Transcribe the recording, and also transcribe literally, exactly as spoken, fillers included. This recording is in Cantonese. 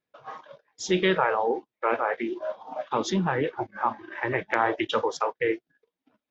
司機大佬唔該快啲，頭先喺紅磡喜靈街跌左部手機